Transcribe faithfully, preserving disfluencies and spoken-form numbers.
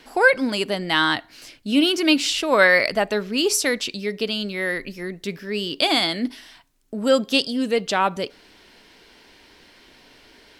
Importantly than that, you need to make sure that the research you're getting your, your degree in will get you the job that